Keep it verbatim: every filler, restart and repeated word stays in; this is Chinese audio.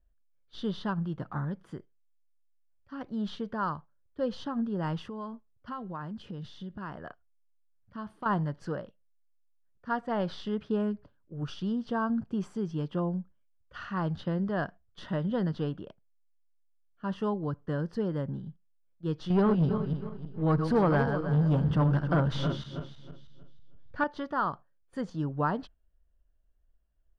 是上帝的儿子。他意识到对上帝来说，他完全失败了，他犯了罪。他在诗篇五十一章第四节中坦诚地承认了这一点。他说，我得罪了你，也只有你，我做了你眼中的恶事。他知道自己完全